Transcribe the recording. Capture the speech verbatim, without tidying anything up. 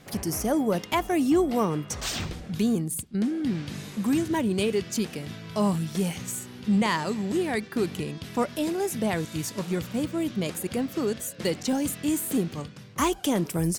To sell whatever you want. Beans, mmm. Grilled marinated chicken, oh yes. Now we are cooking. For endless varieties of your favorite Mexican foods, the choice is simple. I can transform